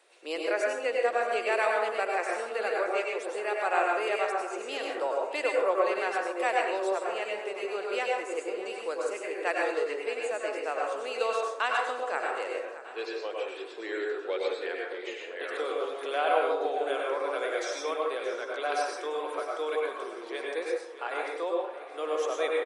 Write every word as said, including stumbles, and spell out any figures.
mientras intentaban llegar a una embarcación de la Guardia Costera para reabastecimiento, pero problemas mecánicos habrían impedido el viaje, según dijo el secretario de Defensa de Estados Unidos, Ashton Carter. Esto es claro, hubo un error de navegación de alguna clase, todos los factores contribuyentes a esto no lo sabemos.